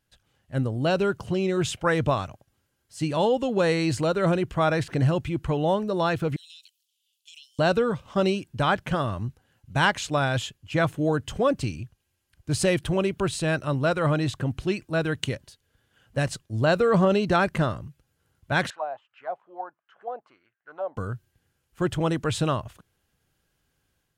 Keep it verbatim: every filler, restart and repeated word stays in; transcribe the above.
and the Leather Cleaner Spray Bottle. See all the ways Leather Honey products can help you prolong the life of your leather. leatherhoney.com backslash Jeff Ward twenty to save twenty percent on Leather Honey's complete leather kit. That's leatherhoney.com backslash Jeff Ward twenty, the number, for twenty percent off.